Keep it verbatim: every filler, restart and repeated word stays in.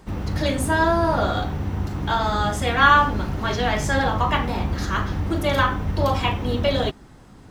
คลีนเซอร์เอ่อเซรั่มมอยเจอไรเซอร์แล้วก็กันแดดนะคะคุณเจรับตัวแพ็คนี้ไปเลย